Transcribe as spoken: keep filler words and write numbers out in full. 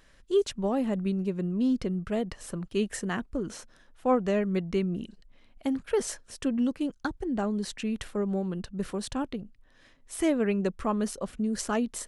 Each boy had been given meat and bread, some cakes and apples for their midday meal, and Chris stood looking up and down the street for a moment before starting, savoring the promise of new sights